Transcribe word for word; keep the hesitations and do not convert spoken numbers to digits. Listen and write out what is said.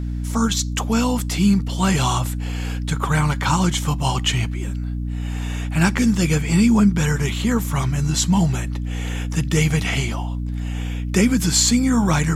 first twelve-team playoff to crown a college football champion. And I couldn't think of anyone better to hear from in this moment than David Hale. David's a senior writer